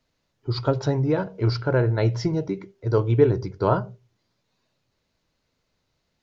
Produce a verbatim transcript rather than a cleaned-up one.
Euskaltzaindia euskararen aitzinetik edo gibeletik doa?